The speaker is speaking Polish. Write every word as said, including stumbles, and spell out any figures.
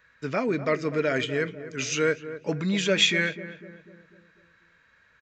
pokazywały bardzo wyraźnie, że obniża się